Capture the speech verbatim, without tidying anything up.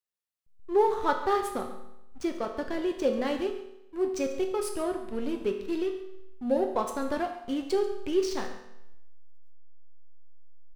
ମୁଁ ହତାଶ ଯେ ଗତକାଲି ଚେନ୍ନାଇରେ ମୁଁ ଯେତେକ ଷ୍ଟୋର ବୁଲି ଦେଖିଲି ମୋ ପସନ୍ଦର ଇଜୋ ଟି ସାର୍ଟ